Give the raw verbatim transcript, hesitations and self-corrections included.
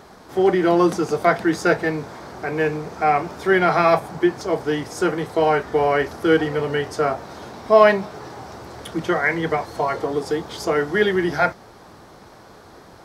forty dollars as a factory second, and then um, three and a half bits of the seventy-five by thirty millimeter pine, which are only about five dollars each. So really, really happy.